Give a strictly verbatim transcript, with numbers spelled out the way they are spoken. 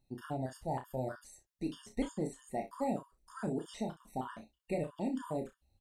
e-commerce platforms. The business that grow. Grow with Shopify. Get a one-click